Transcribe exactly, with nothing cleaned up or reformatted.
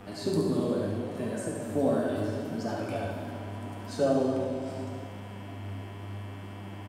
And super glue, I think I said before, is, is Abigail. So